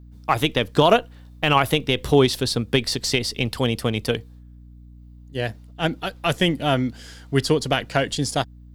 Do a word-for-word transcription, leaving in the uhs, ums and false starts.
I think they've got it, and I think they're poised for some big success in twenty twenty-two. Yeah, um, I, I think um, we talked about coaching staff.